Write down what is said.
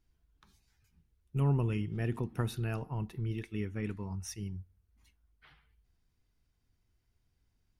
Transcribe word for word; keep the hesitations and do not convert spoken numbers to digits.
Normally, medical personnel aren't immediately available on scene.